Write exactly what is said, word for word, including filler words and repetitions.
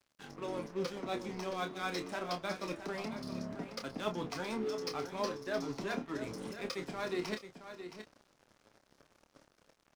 Blowing blue dream like you know I got it. Tied on my back full of cream. A double dream. I call it Devil's Jeopardy. If they try to hit, they try to hit.